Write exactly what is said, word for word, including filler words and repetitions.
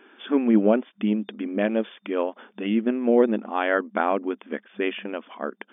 whom we once deemed to be men of skill, they even more than I are bowed with vexation of heart.